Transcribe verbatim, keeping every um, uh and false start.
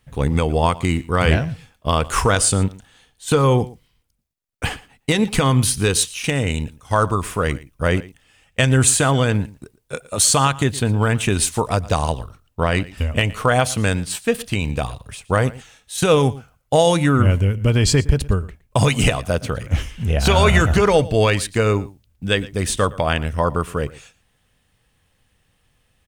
Milwaukee, right? Yeah. Uh, Crescent. So in comes this chain, Harbor Freight, right? And they're selling uh, sockets and wrenches for a dollar, right? Yeah. And Craftsman's fifteen dollars, right? So all your... Yeah, but they say Pittsburgh. Oh, yeah, that's right. Yeah. So all your good old boys go, they, they start buying at Harbor Freight.